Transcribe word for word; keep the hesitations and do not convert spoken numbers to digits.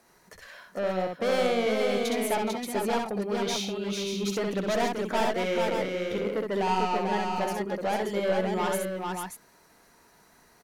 pe ce înseamnă cezia comună și niște întrebări aplicate primite de la una dintre ascultătoarele noastre.